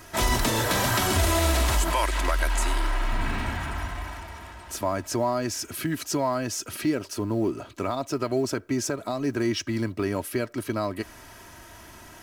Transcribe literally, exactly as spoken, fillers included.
Sportmagazin. zwei zu eins, fünf zu eins, vier zu null. Der H C Davos hat bisher alle drei Spiele im Playoff-Viertelfinale